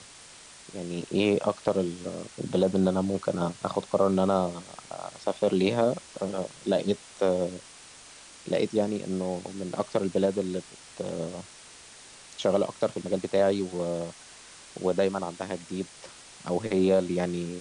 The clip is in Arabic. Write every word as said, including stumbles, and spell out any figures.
يعني ايه اكتر ال- البلاد اللي انا ممكن اخد قرار ان انا اسافر ليها. آه، لقيت آه، لقيت يعني انه من اكتر البلاد اللي بت شغالة اكتر في المجال بتاعي و... ودايما عندها جديد، او هي اللي يعني